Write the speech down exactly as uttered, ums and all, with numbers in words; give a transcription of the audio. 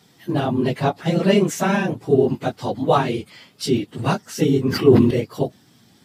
นำนะครับให้เร่งสร้างภูมิปฐมวัยฉีดวัคซีนกลุ่มเด็กหก